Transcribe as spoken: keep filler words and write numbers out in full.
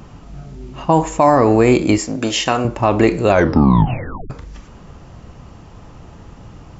How far away is Bishan Public Library?